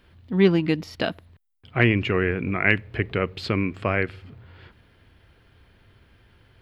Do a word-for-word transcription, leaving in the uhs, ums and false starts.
Really good stuff. I enjoy it, and I picked up some five